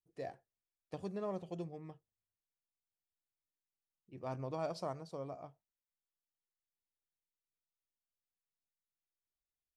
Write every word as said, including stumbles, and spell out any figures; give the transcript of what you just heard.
بتاع. تاخدني انا ولا تاخدهم هم؟ يبقى الموضوع هيأثر على الناس ولا لا؟